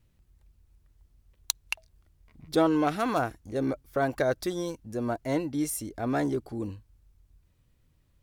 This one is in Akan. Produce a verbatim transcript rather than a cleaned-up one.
John Mahama yɛ frankaa tonyi dze ma N D C amanyɔkuw no.